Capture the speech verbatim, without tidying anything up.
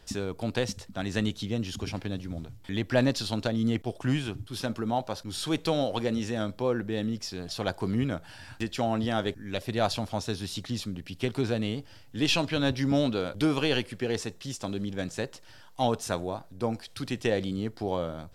se contestent dans les années qui viennent jusqu'au championnat du monde. Les planètes se sont alignées pour Cluses, tout simplement parce que nous souhaitons organiser un pôle B M X sur la commune. Nous étions en lien avec la Fédération française de cyclisme depuis quelques années. Les championnats du monde devraient récupérer cette piste en deux mille vingt-sept en Haute-Savoie. Donc tout était aligné pour euh,